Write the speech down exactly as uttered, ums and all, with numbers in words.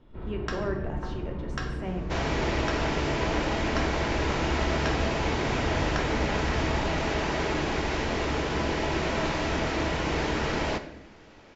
He adored Bathsheba just the same.